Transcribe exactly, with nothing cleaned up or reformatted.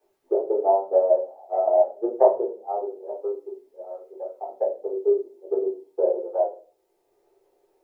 jumping on the uh, just helping out in the efforts of uh, you know, contact tracers and everything spread of the vaccine.